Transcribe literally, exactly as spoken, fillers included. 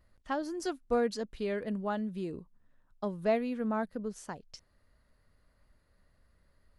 Thousands of birds appear in one view, a very remarkable sight.